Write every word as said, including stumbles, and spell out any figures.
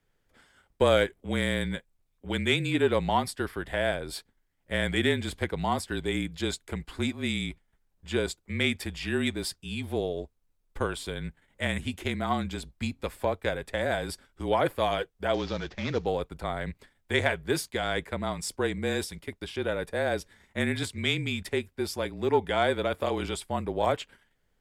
But when when they needed a monster for Taz, and they didn't just pick a monster, they just completely just made Tajiri this evil person, and he came out and just beat the fuck out of Taz, who I thought that was unattainable at the time. They had this guy come out and spray mist and kick the shit out of Taz, and it just made me take this like little guy that I thought was just fun to watch,